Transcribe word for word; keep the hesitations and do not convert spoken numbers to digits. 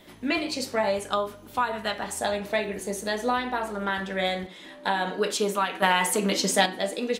miniature sprays of five of their best-selling fragrances. So there's lime, basil and mandarin, um, which is like their signature scent. There's English